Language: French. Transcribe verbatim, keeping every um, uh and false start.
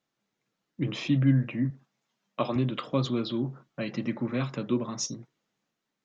Une fibule du ornée de trois oiseaux a été découverte à Dobrinci.